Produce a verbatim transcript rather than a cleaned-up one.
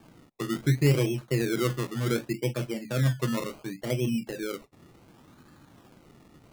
Edificio robusto, poderosos muros y pocas ventanas como resultado un interior